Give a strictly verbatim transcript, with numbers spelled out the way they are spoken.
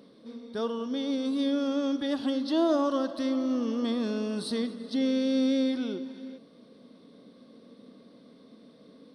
ترميهم بحجارة من سجيل